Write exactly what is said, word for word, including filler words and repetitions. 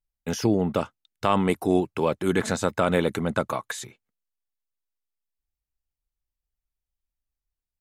Suunta, tammikuu tuhatyhdeksänsataaneljäkymmentäkaksi.